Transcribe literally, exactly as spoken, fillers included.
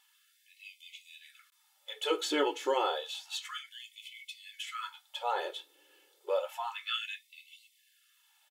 It took several tries. The string broke a few times trying to tie it, but I finally got it.